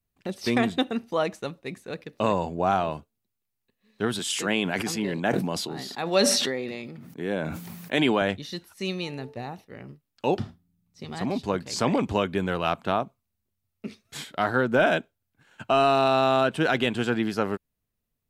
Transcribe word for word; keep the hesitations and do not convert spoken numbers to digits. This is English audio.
I'm Things... trying to unplug something so I could. Oh wow, there was a strain. I could I'm see good. Your neck muscles. Fine. I was straining. Yeah. Anyway, you should see me in the bathroom. Oh, see my someone plugged. Okay, someone great. plugged in their laptop. I heard that. Uh, tw- again, Twitch dot T V slash